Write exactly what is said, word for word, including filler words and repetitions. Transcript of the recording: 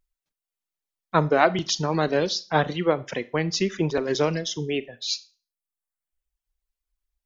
Amb hàbits nòmades arriba amb freqüència fins a les zones humides.